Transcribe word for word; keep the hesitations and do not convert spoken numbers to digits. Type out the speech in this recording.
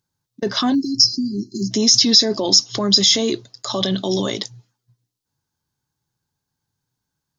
The convex field of these two circles forms a shape called an oloid.